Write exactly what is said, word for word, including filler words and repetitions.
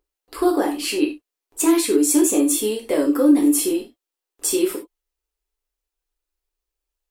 托管室、家属休闲区等功能区，祈福。